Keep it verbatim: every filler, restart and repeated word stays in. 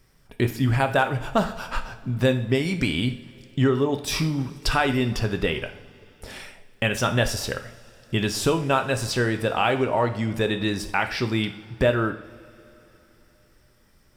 If you have that, then maybe you're a little too tied into the data, and it's not necessary. It is so not necessary that I would argue that it is actually better